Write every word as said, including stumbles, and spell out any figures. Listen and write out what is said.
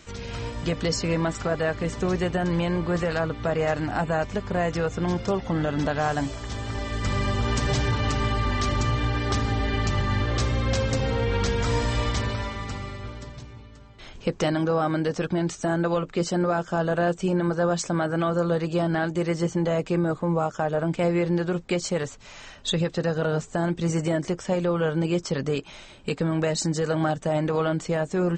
Gepleşigi Moskvadaki studiyadan men Gözel alıp barýaryn Azatlyk radiosynyň tolkunlarynda galyň. Hepdenin dowamında Türkmenistanda bolup geçen wakalara tinimize başlamadan odaly regional derejesindäki möhüm wakalaryň käbirinde durup geçeriz. Şu hepde Kırgızstan prezidentlik saýlawlaryny geçirdi. iki ming beşinji ýylyň mart aýynda bolan syýasy